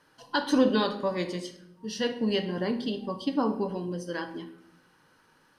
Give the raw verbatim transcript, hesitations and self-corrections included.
A trudno odpowiedzieć — rzekł jednoręki i pokiwał głową bezradnie.